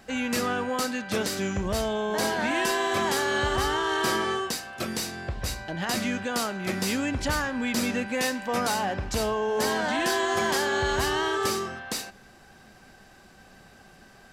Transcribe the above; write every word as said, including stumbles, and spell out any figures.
You knew I wanted just to hold you, and had you gone, you knew in time we'd meet again, for I had told you.